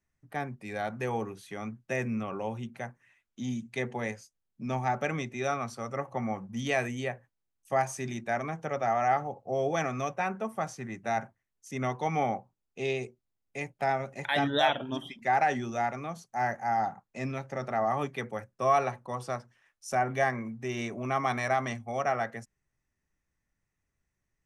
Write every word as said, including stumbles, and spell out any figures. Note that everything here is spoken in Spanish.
cantidad de evolución tecnológica y que pues nos ha permitido a nosotros como día a día facilitar nuestro trabajo o bueno, no tanto facilitar, sino como eh, estar, Ayudarnos. estandarizar, ayudarnos a, a- en nuestro trabajo y que pues todas las cosas salgan de una manera mejor a la que